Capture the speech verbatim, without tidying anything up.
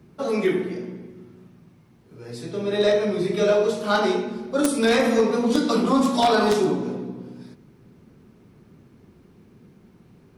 Phone gift किया। वैसे तो मेरे लाइफ में म्यूजिक के अलावा कुछ था नहीं, पर उस नए फोन पे मुझे अननोन कॉल आने शुरू हो गए।